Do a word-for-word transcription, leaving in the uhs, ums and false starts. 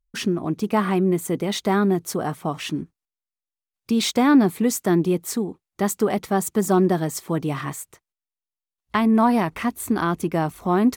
und die Geheimnisse der Sterne zu erforschen. Die Sterne flüstern dir zu, dass du etwas Besonderes vor dir hast. Ein neuer katzenartiger Freund